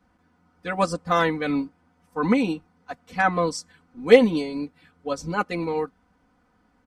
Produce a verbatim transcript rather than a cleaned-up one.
There was a time when, for me, a camel's whinnying was nothing more